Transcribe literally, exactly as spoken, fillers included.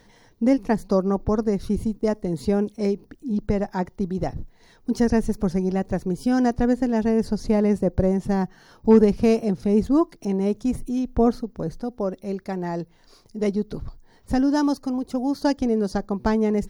del trastorno por déficit de atención e hiperactividad. Muchas gracias por seguir la transmisión a través de las redes sociales de Prensa U D G en Facebook, en X y por supuesto por el canal de YouTube. Saludamos con mucho gusto a quienes nos acompañan esta